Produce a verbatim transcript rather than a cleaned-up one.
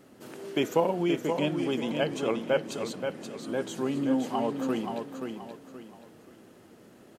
Before we Before begin we with begin the actual baptism, baptism, let's renew let's our, creed. our creed.